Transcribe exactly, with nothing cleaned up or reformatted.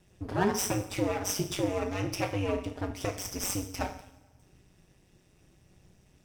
Grand sanctuaire situé à l'intérieur du complexe de Sita.